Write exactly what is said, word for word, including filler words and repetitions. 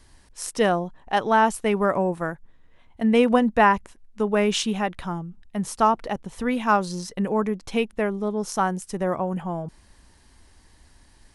Still, at last they were over, and they went back the way she had come, and stopped at the three houses in order to take their little sons to their own home.